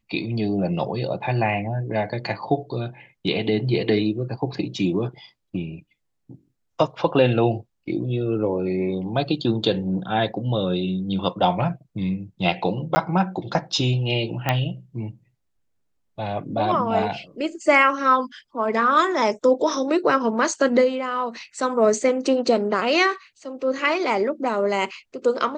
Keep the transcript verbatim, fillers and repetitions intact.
kiểu như là nổi ở Thái Lan á, ra cái ca khúc ờ, dễ đến dễ đi với ca khúc thủy triều á, thì phất phất lên luôn, kiểu như rồi mấy cái chương trình ai cũng mời, nhiều hợp đồng lắm. Ừ. Nhạc cũng bắt mắt, cũng catchy, nghe cũng hay á. Ừ. bà Đúng bà rồi, bà biết sao không? Hồi đó là tôi cũng không biết qua phòng Master D đâu. Xong rồi xem chương trình đấy á, xong tôi thấy là lúc đầu là tôi tưởng ổng